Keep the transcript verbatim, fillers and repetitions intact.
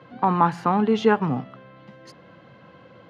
en massant légèrement.